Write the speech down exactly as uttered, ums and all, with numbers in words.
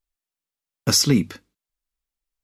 Asleep.